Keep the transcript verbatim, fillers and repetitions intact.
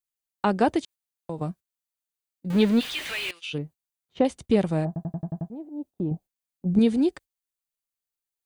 Агата Чехова. Дневники твоей лжи. Часть первая. Дневники. Дневник